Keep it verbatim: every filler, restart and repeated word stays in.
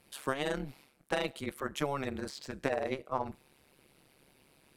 Friend, thank you for joining us today on